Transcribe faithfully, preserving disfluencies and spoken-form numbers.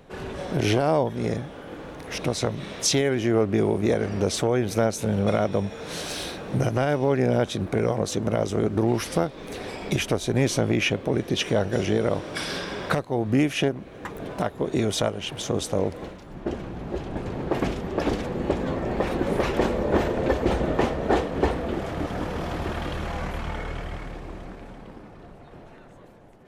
Žao mi je što sam cijeli život bio uvjeren da svojim znanstvenim radom na najbolji način pridonosim razvoju društva i što se nisam više politički angažirao, kako u bivšem, tako i u sadašnjem sustavu.